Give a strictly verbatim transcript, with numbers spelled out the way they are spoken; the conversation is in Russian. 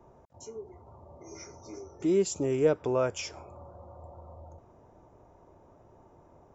песня я плачу